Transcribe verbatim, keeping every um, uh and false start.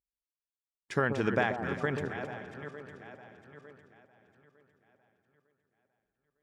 Turn to the back of the printer.